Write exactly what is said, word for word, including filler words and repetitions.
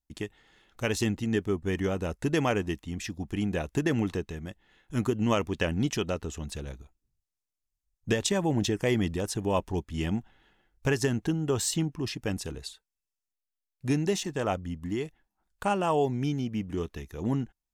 care se întinde pe o perioadă atât de mare de timp și cuprinde atât de multe teme, încât nu ar putea niciodată să o înțeleagă. De aceea vom încerca imediat să vă apropiem, prezentând-o simplu și pe înțeles. Gândește-te la Biblie ca la o mini-bibliotecă, un